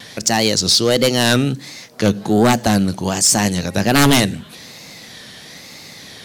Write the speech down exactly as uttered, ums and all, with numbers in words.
percaya sesuai dengan kekuatan kuasanya. Katakan amin.